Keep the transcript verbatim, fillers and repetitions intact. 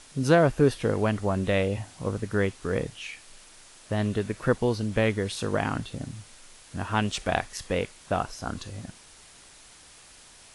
Zarathustra went one day over the great bridge. Then did the cripples and beggars surround him, and a hunchback spake thus unto him.